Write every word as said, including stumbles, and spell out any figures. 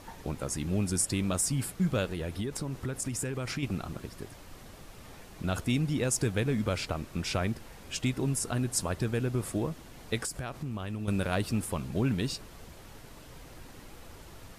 und das Immunsystem massiv überreagiert und plötzlich selber Schäden anrichtet. Nachdem die erste Welle überstanden scheint, steht uns eine zweite Welle bevor. Expertenmeinungen reichen von mulmig